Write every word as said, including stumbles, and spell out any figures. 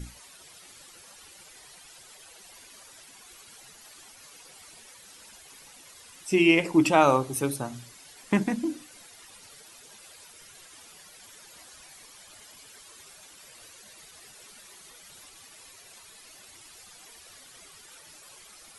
Sí, he escuchado que se usan.